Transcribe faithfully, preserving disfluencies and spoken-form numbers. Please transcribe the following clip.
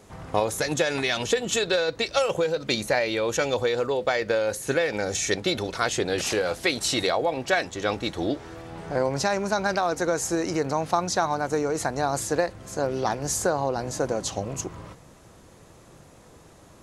好，三战两胜制的第二回合的比赛，由上个回合落败的 Slan 呢选地图，他选的是废弃瞭望站这张地图。哎，我们现在荧幕上看到的这个是一点钟方向哦，那这有一闪电的 Slan 是蓝色后蓝色的重组。